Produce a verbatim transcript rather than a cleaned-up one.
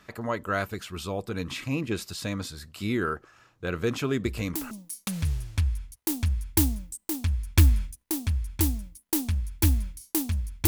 Black and white graphics resulted in changes to Samus's gear that eventually became